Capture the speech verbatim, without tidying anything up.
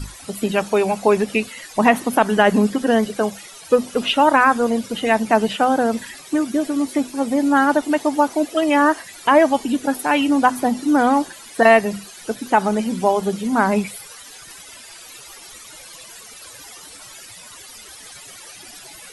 Assim, já foi uma coisa que, uma responsabilidade muito grande. Então, eu, eu chorava, eu lembro que eu chegava em casa chorando. Meu Deus, eu não sei fazer nada, como é que eu vou acompanhar? Ah, eu vou pedir pra sair, não dá certo não. Sério, eu ficava nervosa demais.